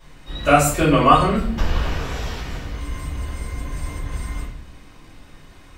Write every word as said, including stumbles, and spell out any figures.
Das können wir machen.